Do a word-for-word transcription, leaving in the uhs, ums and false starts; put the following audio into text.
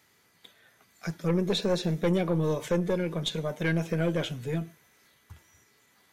Actualmente se desempeña como docente en el Conservatorio Nacional de Asunción.